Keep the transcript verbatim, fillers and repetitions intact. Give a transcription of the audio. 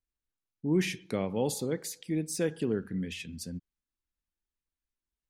WhooshGov also executed secular commissions and